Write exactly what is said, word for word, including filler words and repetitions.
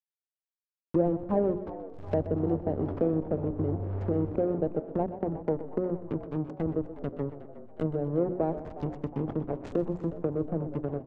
We are encouraged that the Minister is showing commitment to ensuring that the platform fulfills its intended purpose and the robust distribution of services for local development.